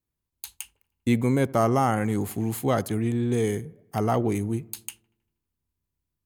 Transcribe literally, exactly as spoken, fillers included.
Igun mẹ́ta láàrin òfurufú àti orílẹ̀ aláwọ̀ ewé.